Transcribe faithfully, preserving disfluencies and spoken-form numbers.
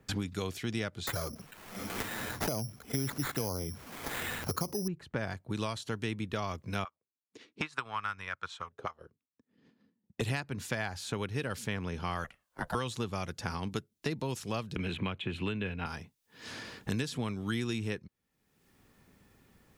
as we go through the episode. So, here's the story. A couple weeks back, we lost our baby dog, Nub. He's the one on the episode cover. It happened fast, so it hit our family hard. Our girls live out of town, but they both loved him as much as Linda and I. And this one really hit me.